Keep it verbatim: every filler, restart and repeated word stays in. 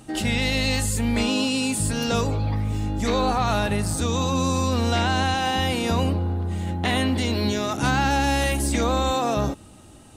Kiss me slow, your heart is all I own, and in your eyes, your